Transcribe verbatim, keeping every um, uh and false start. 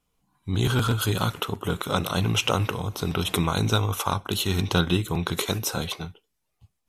Mehrere Reaktorblöcke an einem Standort sind durch gemeinsame farbliche Hinterlegung gekennzeichnet.